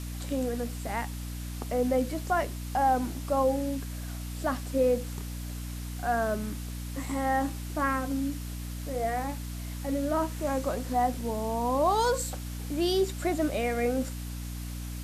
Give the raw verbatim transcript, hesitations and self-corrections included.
two in a set, and they just like um, gold flatted um, hair fans there. And the last thing I got in Claire's was these prism earrings.